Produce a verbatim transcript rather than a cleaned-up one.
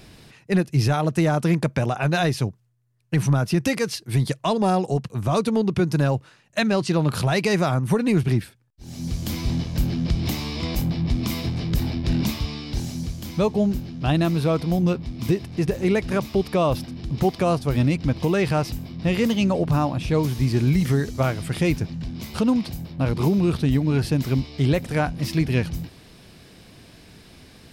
in het Isale Theater in Capelle aan de IJssel. Informatie en tickets vind je allemaal op woutermonde punt n l en meld je dan ook gelijk even aan voor de nieuwsbrief. Welkom, mijn naam is Wouter Monde. Dit is de Elektra Podcast. Een podcast waarin ik met collega's herinneringen ophaal aan shows die ze liever waren vergeten. Genoemd naar het roemruchte jongerencentrum Elektra in Sliedrecht.